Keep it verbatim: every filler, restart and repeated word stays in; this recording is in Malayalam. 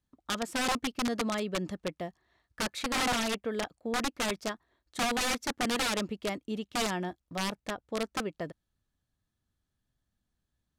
അവസാനിപ്പിക്കുന്നതുമായി ബന്ധപ്പെട്ട് കക്ഷികളുമായിട്ടുള്ള കൂടിക്കാഴ്ച ചൊവ്വാഴ്ച പുനരാരംഭിക്കാൻ ഇരിക്കെയാണ് വാർത്ത പുറത്തുവിട്ടത്.